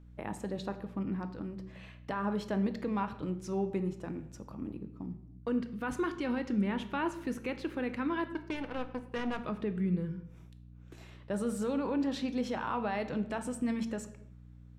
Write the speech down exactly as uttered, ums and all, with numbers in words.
der erste, der stattgefunden hat. Und da habe ich dann mitgemacht und so bin ich dann zur Comedy gekommen. Und was macht dir heute mehr Spaß, für Sketche vor der Kamera zu stehen oder für Stand-up auf der Bühne? Das ist so eine unterschiedliche Arbeit und das ist nämlich das